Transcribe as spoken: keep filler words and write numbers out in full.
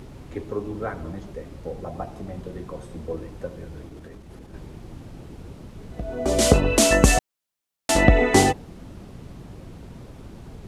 che produrranno nel tempo l'abbattimento dei costi bolletta per gli utenti.